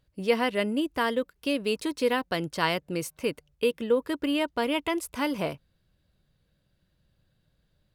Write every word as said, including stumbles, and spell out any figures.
यह रन्नी तालुक के वेचूचिरा पंचायत में स्थित एक लोकप्रिय पर्यटन स्थल है।